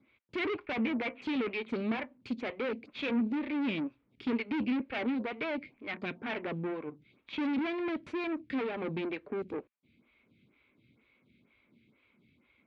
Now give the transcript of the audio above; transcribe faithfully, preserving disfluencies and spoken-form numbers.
Tarik pradek gachiel odiechieng' mar tich adek chieng' dhi rieny kind digri prariyo gadek nyaka apar gaboro. Chieng' rieny matin ka yamo bende kutho.